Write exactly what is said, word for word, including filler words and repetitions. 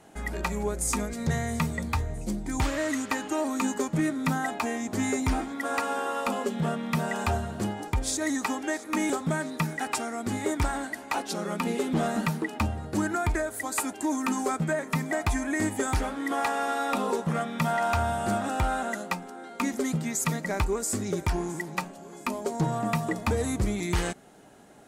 Baby, what's your name? The way you dey go, you go be my baby. Mama, oh mama. Sure you go make me your man. Achoro me man, achoro me man. We no there for school, I beg you make you leave your grandma, oh grandma. Give me kiss, make I go sleep, oh, oh, oh baby.